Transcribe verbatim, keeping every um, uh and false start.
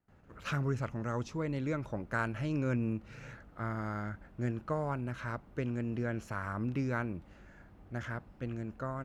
ทางบริษัทของเราช่วยในเรื่องของการให้เงินเงินก้อนนะครับเป็นเงินเดือนสามเดือนนะครับเป็นเงินก้อน